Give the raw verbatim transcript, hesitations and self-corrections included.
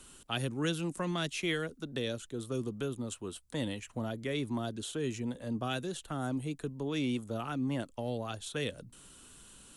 I had risen from my chair at the desk as though the business was finished when I gave my decision, and by this time he could believe that I meant all I said.